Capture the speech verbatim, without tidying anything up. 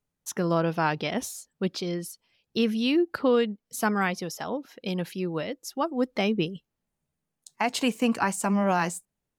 a lot of our guests, which is, if you could summarize yourself in a few words, what would they be? I actually think I summarized